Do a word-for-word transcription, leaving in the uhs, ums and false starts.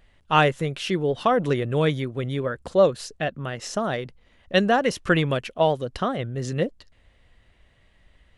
I think she will hardly annoy you when you are close at my side, and that is pretty much all the time, isn't it?